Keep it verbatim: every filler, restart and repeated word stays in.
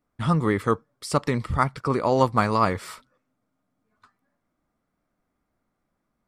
hungry for something practically all of my life.